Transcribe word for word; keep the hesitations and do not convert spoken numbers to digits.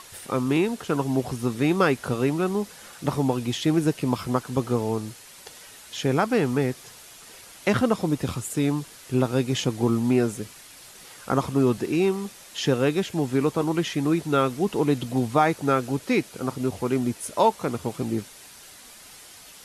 לפעמים כשאנחנו מאוכזבים מהעיקרים לנו, אנחנו מרגישים את זה כמחנק בגרון. שאלה באמת, איך אנחנו מתייחסים לרגש הגולמי הזה? אנחנו יודעים שרגש מוביל אותנו לשינוי התנהגות או לתגובה התנהגותית. אנחנו יכולים לצעוק, אנחנו יכולים